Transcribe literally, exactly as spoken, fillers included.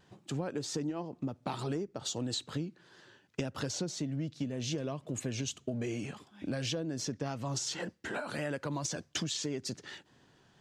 Tu vois, le Seigneur m'a parlé par son esprit et après ça, c'est lui qui agit alors qu'on fait juste obéir. Oui. La jeune, elle s'était avancée, elle pleurait, elle a commencé à tousser, et cetera.